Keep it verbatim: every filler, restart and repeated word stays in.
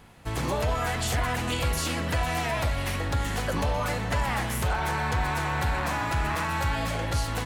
The more I try to get you back, the more it backfires.